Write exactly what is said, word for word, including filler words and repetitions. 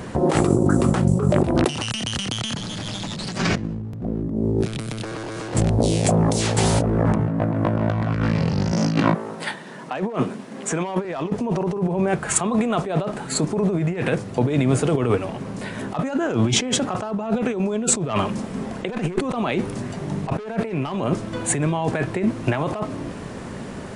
අයිබෝන් සිනමාවේ අලුත්ම තොරතුරු බොහොමයක් සමගින් අපි අදත් සුපුරුදු විදිහට ඔබේ නිවසට ගොඩ වෙනවා. අපි අද විශේෂ කතා බහකට යමු වෙන සූදානම්. ඒකට හේතුව තමයි අපේ රටේ නම සිනමාව පැත්තෙන් නැවතත්